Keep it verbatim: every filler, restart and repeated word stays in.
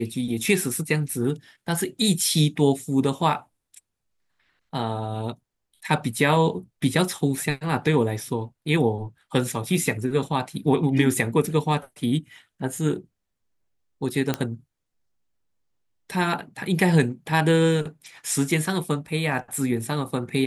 剧也确实是这样子，但是一妻多夫的话，呃，它比较比较抽象啦，对我来说，因为我很少去想这个话题，我我没有想过这个话题，但是我觉得很，它它应该很它的时间上的分配呀、资源上的分配